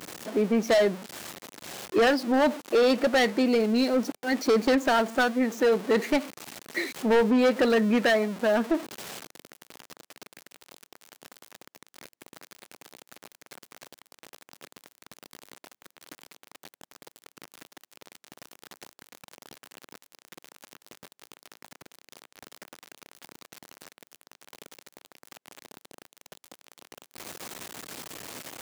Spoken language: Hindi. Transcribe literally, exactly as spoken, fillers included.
थी शायद यार, वो एक पैटी लेनी उसमें छह छह सात सात हिस्से होते थे। वो भी एक अलग ही टाइम था।